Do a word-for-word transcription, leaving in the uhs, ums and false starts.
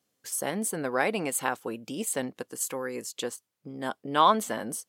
sense and the writing is halfway decent, but the story is just no- nonsense.